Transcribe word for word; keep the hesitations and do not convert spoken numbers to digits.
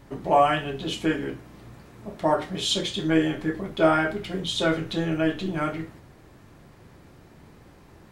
blind and disfigured. Approximately sixty million people died between seventeen and eighteen hundred.